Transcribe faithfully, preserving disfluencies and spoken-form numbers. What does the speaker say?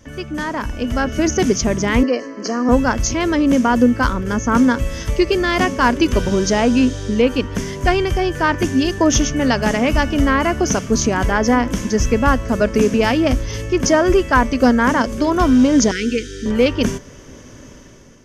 नायरा एक बार फिर से बिछड़ जाएंगे, जहां होगा छह महीने बाद उनका आमना सामना, क्योंकि नायरा कार्तिक को भूल जाएगी। लेकिन कहीं न कहीं कार्तिक ये कोशिश में लगा रहेगा कि नायरा को सब कुछ याद आ जाए। जिसके बाद खबर तो ये भी आई है कि जल्द ही कार्तिक और नायरा दोनों मिल जाएंगे। लेकिन